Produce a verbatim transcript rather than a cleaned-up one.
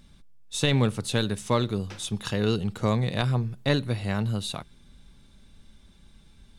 Samuel fortalte folket, som krævede en konge af ham, alt hvad Herren havde sagt.